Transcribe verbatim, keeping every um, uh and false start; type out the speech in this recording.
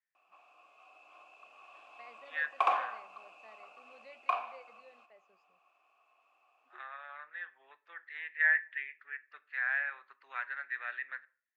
पैसे yes. तो बहुत सारे, तू मुझे ट्रीट दे दियो इन पैसों से। हाँ नहीं वो तो ठीक है, ट्रीट वीट तो क्या है, वो तो तू आ जाना दिवाली में